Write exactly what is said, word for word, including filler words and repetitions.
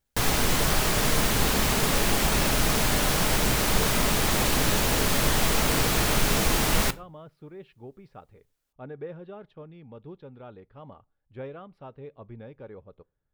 સુરેશ ગોપી સાથે અને બે હજાર છની મધુચંદ્રા લેખામાં જયરામ સાથે અભિનય કર્યો હતો.